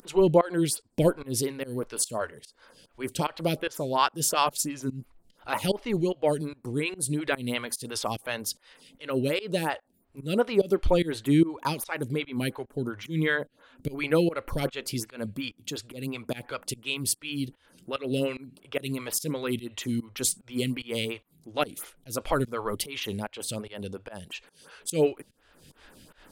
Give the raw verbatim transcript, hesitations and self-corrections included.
Because Will Barton's, Barton is in there with the starters. We've talked about this a lot this offseason. A healthy Will Barton brings new dynamics to this offense in a way that none of the other players do outside of maybe Michael Porter Junior, but we know what a project he's going to be. Just getting him back up to game speed, let alone getting him assimilated to just the N B A life as a part of their rotation, not just on the end of the bench. So